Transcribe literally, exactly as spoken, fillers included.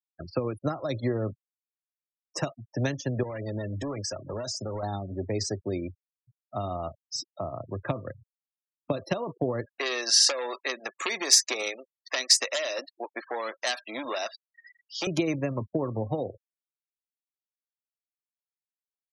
So it's not like you're t- dimension dooring and then doing something. The rest of the round, you're basically uh, uh, recovering. But teleport is, so in the previous game, thanks to Ed, before after you left, he gave them a portable hole.